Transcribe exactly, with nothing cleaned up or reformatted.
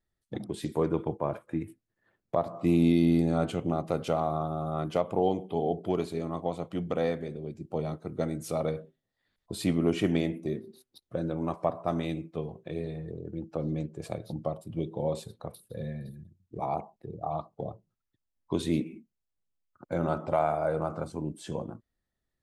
e così poi dopo parti, parti nella giornata già, già pronto, oppure se è una cosa più breve dove ti puoi anche organizzare così velocemente, prendere un appartamento e eventualmente, sai, comparti due cose, caffè, latte, acqua, così è un'altra è un'altra soluzione.